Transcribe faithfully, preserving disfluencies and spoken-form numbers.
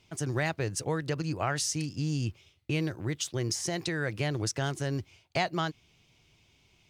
Wisconsin Rapids, or W R C E in Richland Center. Again, Wisconsin at Montana.